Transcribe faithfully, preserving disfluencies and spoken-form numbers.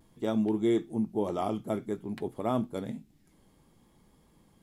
या मुर्गे उनको हलाल करके तो उनको फराम करें।